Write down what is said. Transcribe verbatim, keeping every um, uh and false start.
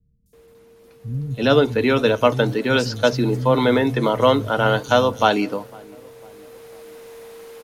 El lado inferior de la parte anterior es casi uniformemente marrón anaranjado pálido.